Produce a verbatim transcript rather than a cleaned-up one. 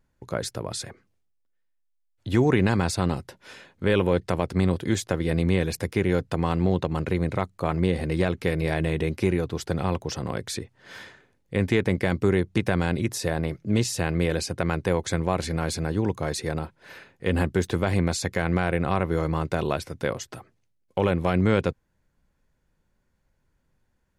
julkaistava se. Juuri nämä sanat velvoittavat minut ystävieni mielestä kirjoittamaan muutaman rivin rakkaan mieheni jälkeen jääneiden kirjoitusten alkusanoiksi. En tietenkään pyri pitämään itseäni missään mielessä tämän teoksen varsinaisena julkaisijana, enhän pysty vähimmässäkään määrin arvioimaan tällaista teosta. Olen vain myötä